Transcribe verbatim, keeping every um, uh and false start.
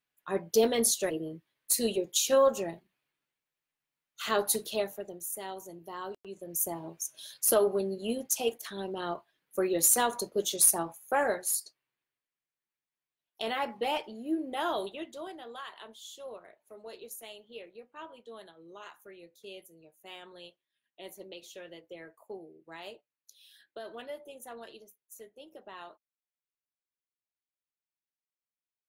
are demonstrating to your children how to care for themselves and value themselves. So when you take time out for yourself to put yourself first, and I bet you know you're doing a lot, I'm sure, from what you're saying here. You're probably doing a lot for your kids and your family and to make sure that they're cool, right? But one of the things I want you to, to think about